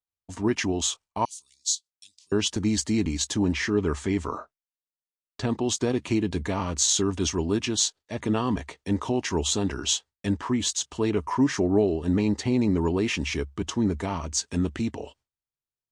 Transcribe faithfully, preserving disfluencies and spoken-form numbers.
rituals, offerings, and prayers to these deities to ensure their favor. Temples dedicated to gods served as religious, economic, and cultural centers, and priests played a crucial role in maintaining the relationship between the gods and the people.